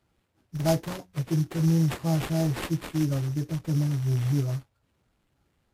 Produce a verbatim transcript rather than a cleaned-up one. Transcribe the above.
Bracan est une commune française située dans le département du Jura.